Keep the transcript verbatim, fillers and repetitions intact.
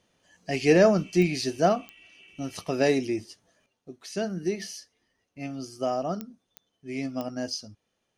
Agraw n tigejda n teqbaylit ggten deg-s imeẓẓaren d yimeɣnasen.